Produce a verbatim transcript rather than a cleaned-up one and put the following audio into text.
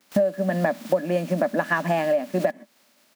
เธอคือมันแบบบทเรียนคือแบบราคาแพงเลยอ่ะคือแบบ